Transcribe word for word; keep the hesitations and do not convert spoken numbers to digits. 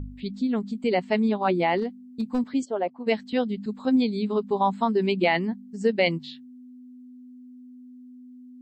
puis qu'ils ont quitté la famille royale, y compris sur la couverture du tout premier livre pour enfants de Meghan, The Bench.